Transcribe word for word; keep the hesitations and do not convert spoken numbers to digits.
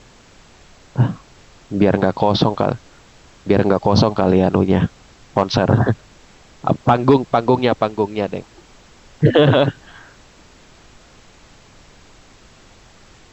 Biar nggak kosong kali, biar nggak kosong kali anunya konser. Panggung panggungnya panggungnya deh.